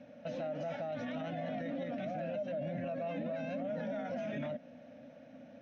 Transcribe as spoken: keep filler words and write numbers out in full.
शारदा का स्थान है, देखिए किस तरह से भीड़ लगा हुआ है।